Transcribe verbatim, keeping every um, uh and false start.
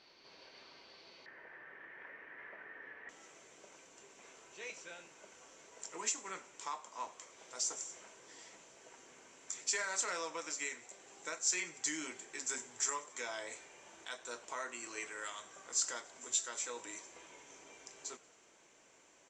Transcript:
Jason. I wish it wouldn't pop up. That's the... Th yeah, that's what I love about this game. That same dude is the drunk guy at the party later on. That's Scott, with Scott Shelby.